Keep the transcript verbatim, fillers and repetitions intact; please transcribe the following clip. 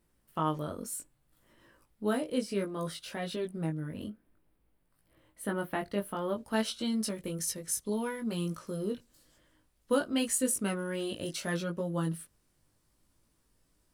follows. What is your most treasured memory? Some effective follow-up questions or things to explore may include, what makes this memory a treasurable one?